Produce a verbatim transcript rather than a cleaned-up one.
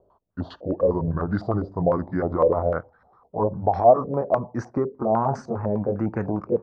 इसको as a medicine इस्तेमाल किया जा रहा है। और भारत में अब इसके प्लांट्स जो हैं गद्दी के दूध के